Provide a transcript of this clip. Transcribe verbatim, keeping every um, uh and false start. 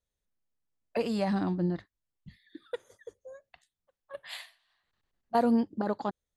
Eh, iya, heeh, bener. Baru baru kontak.